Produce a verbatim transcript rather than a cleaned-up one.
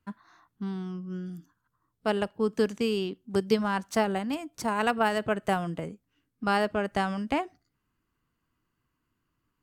హ్మ్. వాళ్ళ కూతురిది బుద్ధి మార్చాలని చాలా బాధపడతా ఉంటది. బాధపడతా ఉంటే